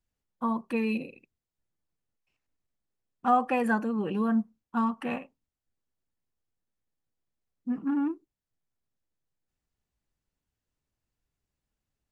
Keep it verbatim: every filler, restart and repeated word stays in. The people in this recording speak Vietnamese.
Ok. Ok, giờ tôi gửi luôn. Ok. Ừ, ừ.